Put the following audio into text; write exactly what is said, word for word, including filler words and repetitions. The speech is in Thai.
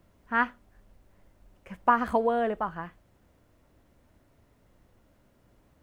ฮะป้าเขาเวอร์หรือเปล่าคะ